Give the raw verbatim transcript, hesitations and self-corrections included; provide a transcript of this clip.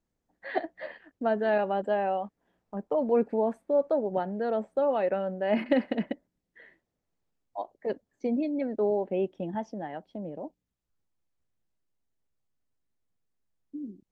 맞아요, 맞아요. 어 "또 뭘 구웠어? 또 뭐 만들었어?" 막 이러는데 어 그 진희 님도 베이킹 하시나요? 취미로? 음.